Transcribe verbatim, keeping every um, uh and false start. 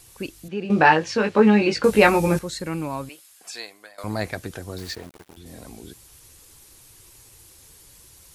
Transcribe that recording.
qui di rimbalzo e poi noi li scopriamo come fossero nuovi. Sì, beh, ormai capita quasi sempre così nella musica.